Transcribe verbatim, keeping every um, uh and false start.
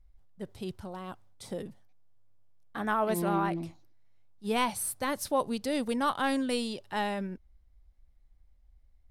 the people out too. And I was mm. like, yes, that's what we do. We not only um,